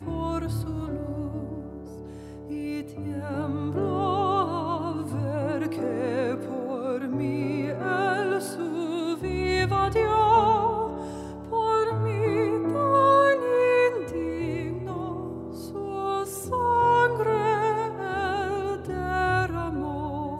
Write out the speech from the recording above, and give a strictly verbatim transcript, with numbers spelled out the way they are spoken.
por su luz y tiemblo a ver que por mí él su vida dio, por mí tan indigno su sangre él derramó.